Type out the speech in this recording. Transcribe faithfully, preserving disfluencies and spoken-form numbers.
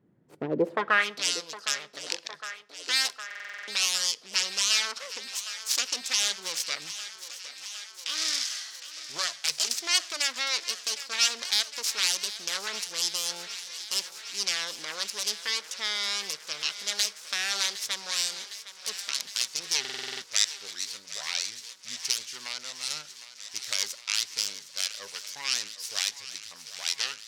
Uh, this for going to this for going to this for going to my my now second child wisdom. Well, it's not gonna hurt if they climb up the slide if no one's waiting. If you know no one's waiting for a turn. If they're not gonna like fall on someone, it's fine. I think there's a practical reason why you changed your mind on that, because I think that over time slides have become wider